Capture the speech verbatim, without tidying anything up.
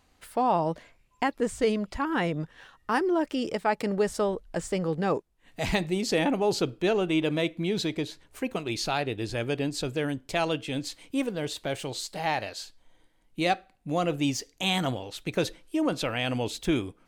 fall at the same time. I'm lucky if I can whistle a single note. And these animals' ability to make music is frequently cited as evidence of their intelligence, even their special status. Yep, one of these animals, because humans are animals too,